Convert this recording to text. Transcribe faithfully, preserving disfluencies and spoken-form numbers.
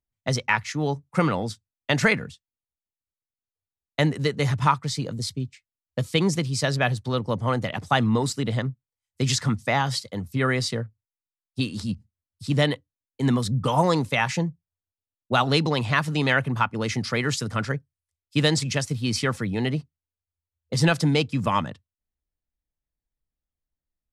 as actual criminals and traitors. And the, the hypocrisy of the speech, the things that he says about his political opponent that apply mostly to him, they just come fast and furious here. He, he, he then, in the most galling fashion, while labeling half of the American population traitors to the country, he then suggested he is here for unity. It's enough to make you vomit.